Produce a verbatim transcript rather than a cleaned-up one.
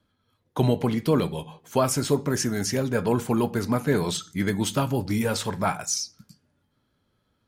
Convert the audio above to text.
Como politólogo, fue asesor presidencial de Adolfo López Mateos y de Gustavo Díaz Ordaz.